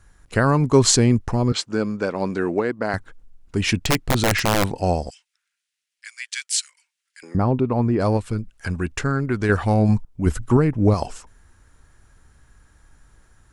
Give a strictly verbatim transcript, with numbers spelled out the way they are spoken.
Karam Gosain promised them that on their way back they should take possession of all. And they did so, and mounted on the elephant and returned to their home with great wealth.